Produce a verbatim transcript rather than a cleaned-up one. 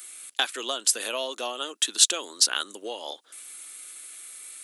After lunch they had all gone out to the stones and the wall.